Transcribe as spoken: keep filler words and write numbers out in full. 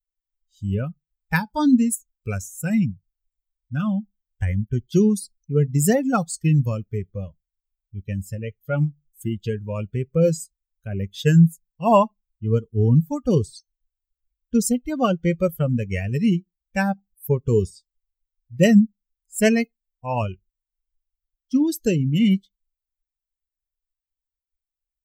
Here, tap on this plus sign. Now, time to choose your desired lock screen wallpaper. You can select from featured wallpapers, collections, or your own photos. To set a wallpaper from the gallery, tap Photos. Then, select All. Choose the image